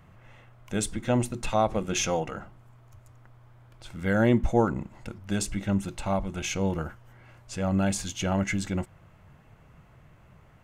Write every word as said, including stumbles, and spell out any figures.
This becomes the top of the shoulder. It's very important that this becomes the top of the shoulder. See how nice this geometry is going to